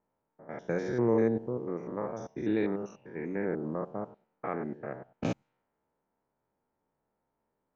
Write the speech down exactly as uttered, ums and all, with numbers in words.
Hasta ese momento, los mapas chilenos se leen en el mapa Anta.